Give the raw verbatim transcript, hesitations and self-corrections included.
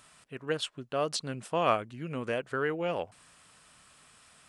It rests with Dodson and Fogg. You know that very well.